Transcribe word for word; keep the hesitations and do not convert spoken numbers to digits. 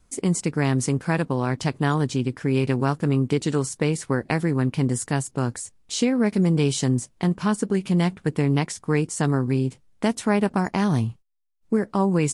Instagram's incredible our technology to create a welcoming digital space where everyone can discuss books, share recommendations, and possibly connect with their next great summer read. That's right up our alley. We're always